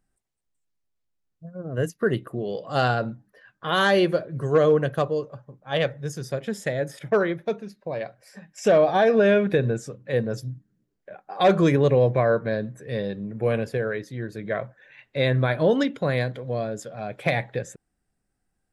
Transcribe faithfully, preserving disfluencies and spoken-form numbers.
Oh, that's pretty cool. Um, I've grown a couple. I have. This is such a sad story about this plant. So I lived in this in this ugly little apartment in Buenos Aires years ago, and my only plant was a cactus